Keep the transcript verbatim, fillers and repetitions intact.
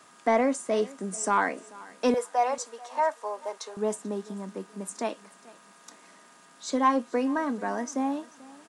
Better safe than sorry. It is better to be careful than to risk making a big mistake. Should I bring my umbrella today?